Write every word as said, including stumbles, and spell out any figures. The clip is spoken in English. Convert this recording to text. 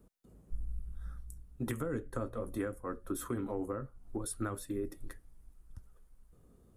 The very thought of the effort to swim over was nauseating.